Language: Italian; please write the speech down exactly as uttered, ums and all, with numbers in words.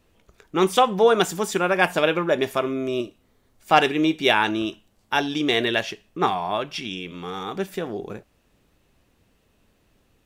Non so voi, ma se fossi una ragazza avrei problemi a farmi fare i primi piani all'Ime nella ce... No, Jim, per favore.